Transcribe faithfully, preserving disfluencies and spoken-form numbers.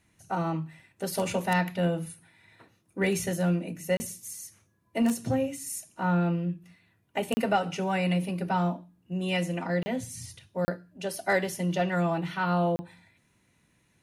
Um, the social fact of racism exists in this place. Um, I think about joy, and I think about me as an artist, or just artists in general, and how